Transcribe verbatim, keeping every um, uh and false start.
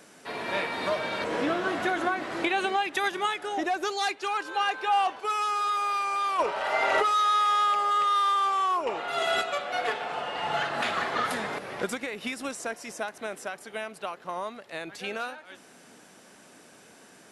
Hey, bro. You don't like George Michael? He doesn't like George Michael? He doesn't like George Michael! Boo! Boo! It's okay, he's with Sexy Saxman Saxograms dot com and Tina.